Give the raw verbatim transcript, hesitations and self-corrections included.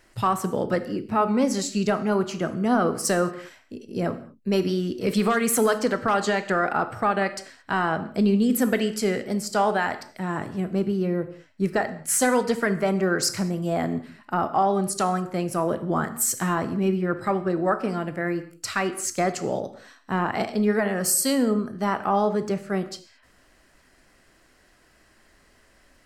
possible. But the problem is just you don't know what you don't know. So, you know, maybe if you've already selected a project or a product um, and you need somebody to install that, uh, you know, maybe you're, you've got several different vendors coming in, uh, all installing things all at once. Uh, maybe you're probably working on a very tight schedule uh, and you're going to assume that all the different